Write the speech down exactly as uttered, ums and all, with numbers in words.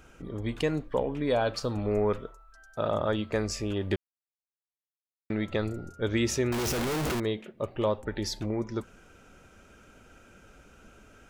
We can probably add some more, uh, you can see, we can resim this again to make a cloth pretty smooth look.